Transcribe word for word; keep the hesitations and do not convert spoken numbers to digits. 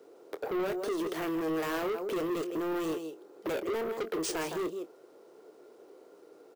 ผัวที่อยู่ทางเมืองลาวเพียงเด็กน้อยและนั่นก็เป็นสาเหตุ